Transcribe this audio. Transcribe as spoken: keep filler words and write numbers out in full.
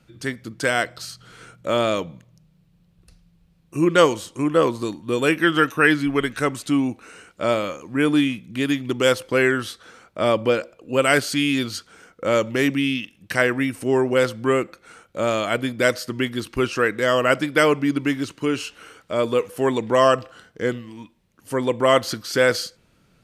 take the tax. Um, who knows? Who knows? The, the Lakers are crazy when it comes to uh, really getting the best players. Uh, but what I see is uh, maybe Kyrie for Westbrook. Uh, I think that's the biggest push right now. And I think that would be the biggest push uh, for LeBron and for LeBron's success